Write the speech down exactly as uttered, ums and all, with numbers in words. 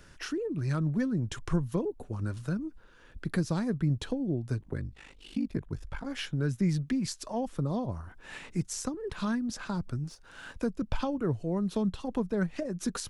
extremely unwilling to provoke one of them, because I have been told that when heated with passion, as these beasts often are, it sometimes happens that the powder horns on top of their heads explode.